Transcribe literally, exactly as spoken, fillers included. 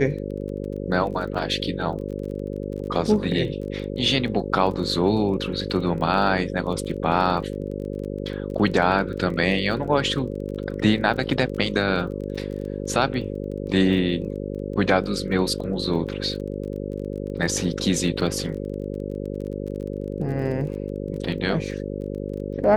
Não, mano, acho que não. Por causa Por quê? de higiene bucal dos outros e tudo mais, negócio de bafo. Cuidado também. Eu não gosto de nada que dependa, sabe? De cuidar dos meus com os outros. Nesse quesito assim, Hum, Entendeu? acho, eu